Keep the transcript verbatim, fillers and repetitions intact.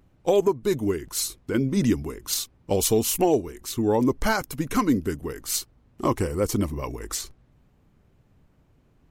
All the big wigs, then medium wigs. Also small wigs who are on the path to becoming big wigs. Okay, that's enough about wigs.